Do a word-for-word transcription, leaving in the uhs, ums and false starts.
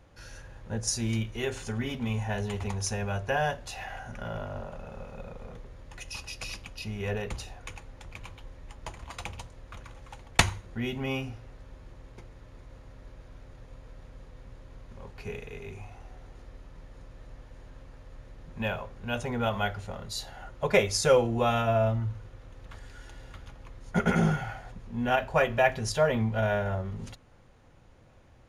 Let's see if the README has anything to say about that. Uh, gedit README. Okay. No, nothing about microphones. Okay, so um, not quite back to the starting. Um,